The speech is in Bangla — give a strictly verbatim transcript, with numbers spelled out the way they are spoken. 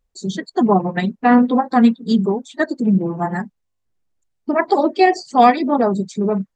সেটা তো বলো নাই, কারণ তোমার তো অনেক ইগো, সেটা তো তুমি বলবা না। তোমার তো ওকে আর সরি বলা উচিত ছিল, বা